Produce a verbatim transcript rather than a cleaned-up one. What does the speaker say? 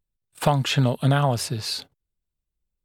Functional analysis.